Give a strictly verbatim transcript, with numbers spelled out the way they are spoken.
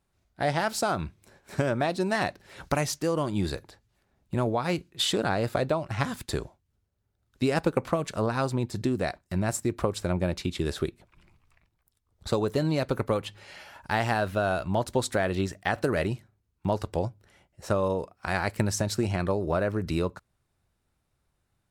I have some. Imagine that. But I still don't use it. You know, why should I if I don't have to? The Epic approach allows me to do that, and that's the approach that I'm going to teach you this week. So within the Epic approach, I have uh, multiple strategies at the ready, multiple, so I, I can essentially handle whatever deal